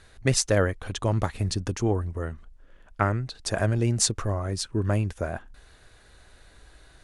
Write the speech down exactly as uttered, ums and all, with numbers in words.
Miss Derrick had gone back into the drawing-room, and, to Emmeline's surprise, remained there.